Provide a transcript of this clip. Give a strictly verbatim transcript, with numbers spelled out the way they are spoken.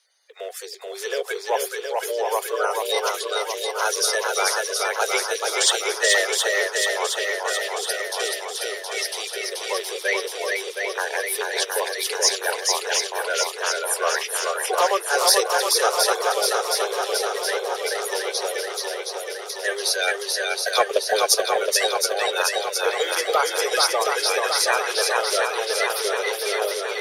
More physical, more a little bit rough, rough, rough, rough around the edges. As I said, I think that you see the there, is keeping them both available and fitness qualities can see that develop and flourish. Come on, as I said, there was a couple of points that come to me. Moving back to the start,